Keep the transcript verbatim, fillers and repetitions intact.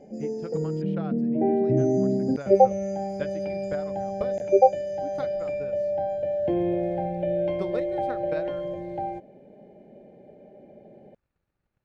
he took a bunch of shots, and he usually has more success. So that's a huge battleground. But we talked about this. The Lakers are better.